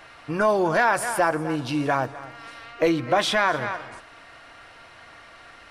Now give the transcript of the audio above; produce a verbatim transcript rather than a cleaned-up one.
نوحه از سر میگیرد. ای بشر